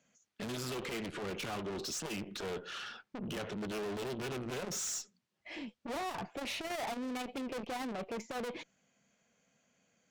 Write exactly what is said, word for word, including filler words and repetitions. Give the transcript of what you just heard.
And this is okay before a child goes to sleep, to get them to do a little bit of this? Yeah, for sure. I mean, I think, again, like I said, it,